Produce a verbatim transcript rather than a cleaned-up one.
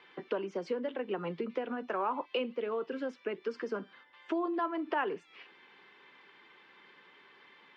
actualización del reglamento interno de trabajo, entre otros aspectos que son fundamentales.